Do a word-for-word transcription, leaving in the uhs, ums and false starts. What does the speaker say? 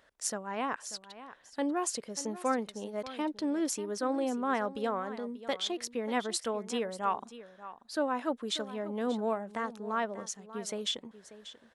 So I asked, and Rusticus informed me that Hampton Lucy was only a mile beyond, and that Shakespeare never stole deer at all. So I hope we shall hear no more of that libelous accusation.